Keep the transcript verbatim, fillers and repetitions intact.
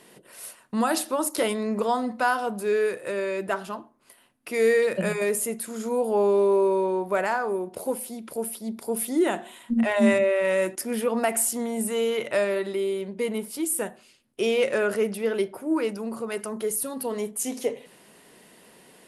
Moi, je pense qu'il y a une grande part de euh, d'argent, que euh, c'est toujours au voilà au profit, profit, profit, Mhm. euh, toujours maximiser euh, les bénéfices et euh, réduire les coûts et donc remettre en question ton éthique